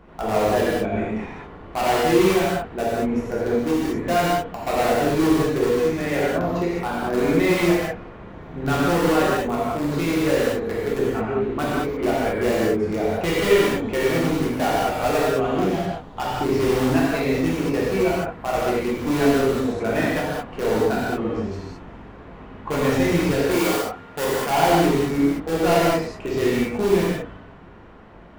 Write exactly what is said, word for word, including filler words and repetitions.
a la hora del planeta. Para que diga la administración distrital, apagar las luces de ocho y media de la noche a nueve y media, una forma de tomar conciencia de los efectos del cambio climático y la pérdida de biodiversidad. ¿Qué queremos? Queremos invitar a la ciudadanía a que se unan en esta iniciativa para seguir cuidando de nuestro planeta que hoy tanto lo necesita. Con esta iniciativa, por cada diez mil hogares que se vinculen,